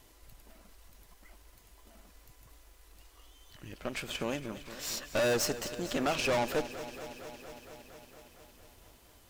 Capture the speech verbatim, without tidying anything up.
Il y a plein de chauves-souris, mais bon. Euh, cette technique, elle marche genre en fait...